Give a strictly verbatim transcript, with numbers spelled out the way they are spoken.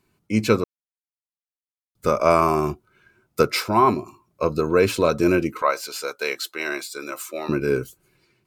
each of the the uh, the trauma of the racial identity crisis that they experienced in their formative